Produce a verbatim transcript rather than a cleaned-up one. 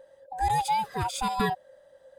Guruji Harshal